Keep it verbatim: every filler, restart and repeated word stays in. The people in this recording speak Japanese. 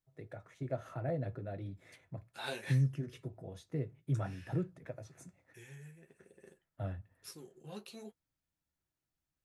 で学費が払えなくなり、まあ、はい。緊急帰国をして今に至るっていう形ですね。ええ、はい。そのワーキング